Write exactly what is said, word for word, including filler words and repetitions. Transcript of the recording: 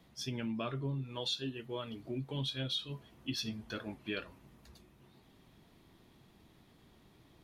Sin embargo, no se llegó a ningún consenso y se interrumpieron.